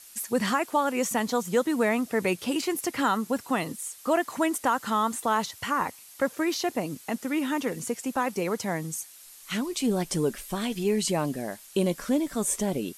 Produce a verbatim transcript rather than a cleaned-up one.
With high-quality essentials you'll be wearing for vacations to come with Quince. Go to quince.com slash pack for free shipping and three sixty-five day returns. How would you like to look five years younger? In a clinical study,